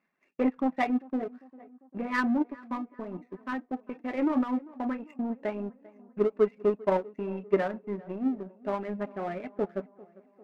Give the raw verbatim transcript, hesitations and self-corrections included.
eles conseguem tipo, ganhar muito fã com isso, sabe? Porque, querendo ou não, como a gente não tem grupos de K-pop grandes vindo, pelo menos naquela época,